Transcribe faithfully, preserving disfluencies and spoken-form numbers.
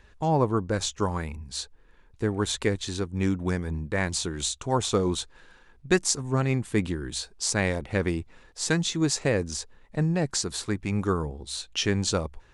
all of her best drawings. There were sketches of nude women, dancers, torsos, bits of running figures, sad, heavy, sensuous heads, and necks of sleeping girls, chins up,